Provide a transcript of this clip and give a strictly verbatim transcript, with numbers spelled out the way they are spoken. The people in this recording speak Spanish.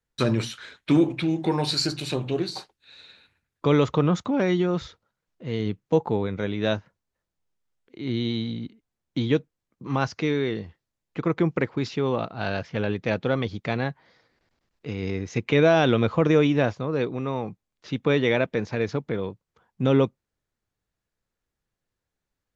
años. ¿Tú, tú conoces estos autores? Con los conozco a ellos eh, poco en realidad. Y, y yo más que, yo creo que un prejuicio a- hacia la literatura mexicana eh, se queda a lo mejor de oídas, ¿no? De uno sí puede llegar a pensar eso, pero no lo